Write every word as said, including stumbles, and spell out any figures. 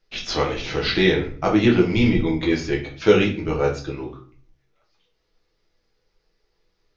Ich zwar nicht verstehen, aber ihre Mimik und Gestik verrieten bereits genug.